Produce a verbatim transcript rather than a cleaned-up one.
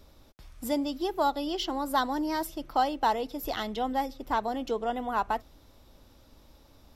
زندگی واقعی شما زمانی است که کاری برای کسی انجام دهید که توان جبران محبت